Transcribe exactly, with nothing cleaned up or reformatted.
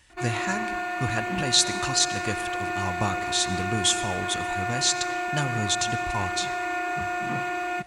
The hag, who had placed the costly gift of Arbakas in the loose folds of her vest, now rose to depart.